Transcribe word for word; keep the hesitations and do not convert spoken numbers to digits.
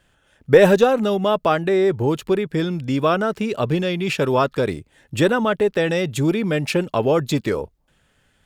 બે હજાર નવમાં પાંડેએ ભોજપુરી ફિલ્મ દીવાનાથી અભિનયની શરૂઆત કરી, જેના માટે તેણે જ્યુરી મેન્શન એવોર્ડ જીત્યો.